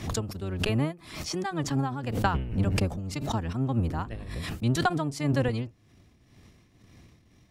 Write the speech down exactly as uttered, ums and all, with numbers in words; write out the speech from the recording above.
국정 구도를 깨는 신당을 창당하겠다 이렇게 공식화를 한 겁니다. 민주당 정치인들은 일